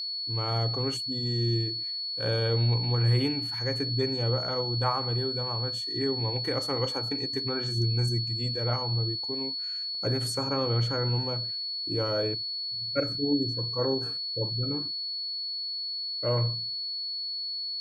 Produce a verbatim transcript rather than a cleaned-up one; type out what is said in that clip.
ما كانوش بي آه، م- ملهيين في حاجات الدنيا بقى، وده عمل ايه وده ما عملش ايه، وما ممكن اصلا ما يبقاش عارفين ايه التكنولوجيز اللي نزلت الجديده. لا، هم بيكونوا قاعدين في الصحراء، ما بيبقاش عارف ان هم ي- يعرفوا يفكروا في ربنا. اه.